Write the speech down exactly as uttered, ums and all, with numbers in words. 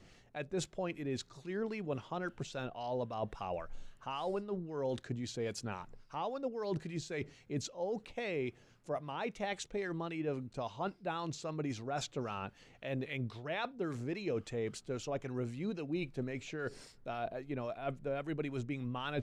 At this point, it is clearly one hundred percent all about power. How in the world could you say it's not? How in the world could you say it's okay for my taxpayer money to, to hunt down somebody's restaurant and, and grab their videotapes to, so I can review the week to make sure uh, you know everybody was being monitored